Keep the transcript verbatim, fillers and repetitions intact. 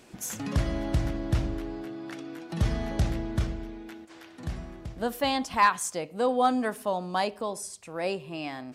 The fantastic, the wonderful Michael Strahan.